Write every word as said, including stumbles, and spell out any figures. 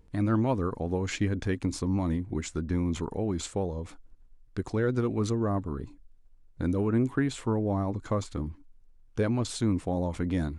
and their mother, although she had taken some money, which the Dunes were always full of, declared that it was a robbery, and though it increased for a while the custom, that must soon fall off again.